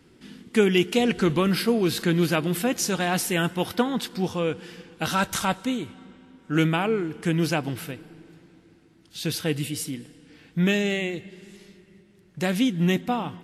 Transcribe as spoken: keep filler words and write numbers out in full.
que les quelques bonnes choses que nous avons faites seraient assez importantes pour euh, rattraper le mal que nous avons fait. Ce serait difficile. Mais David n'est pas